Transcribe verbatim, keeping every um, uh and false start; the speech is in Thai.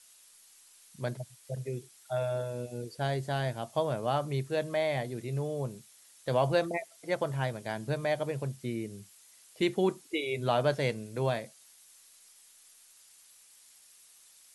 มัน มันอยู่ เออ ใช่ ๆ ครับ เพราะเหมือนว่ามีเพื่อนแม่อะอยู่ที่นู่น แต่ว่าเพื่อนแม่ก็ไม่ใช่คนไทยเหมือนกัน เพื่อนแม่ก็เป็นคนจีน ที่พูดจีน ร้อยเปอร์เซ็นต์ ด้วย